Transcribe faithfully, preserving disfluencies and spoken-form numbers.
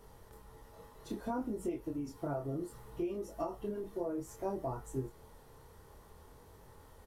To compensate for these problems, games often employ skyboxes.